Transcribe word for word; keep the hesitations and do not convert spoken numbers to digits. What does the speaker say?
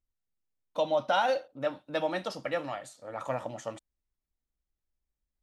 Como tal, de, de momento superior no es, las cosas como son.